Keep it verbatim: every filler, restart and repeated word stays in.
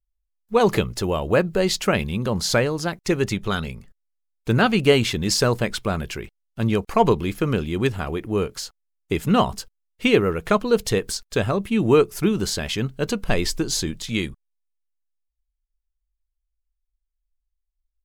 Welcome to our web-based training on sales activity planning. The navigation is self-explanatory, and you're probably familiar with how it works. If not, here are a couple of tips to help you work through the session at a pace that suits you.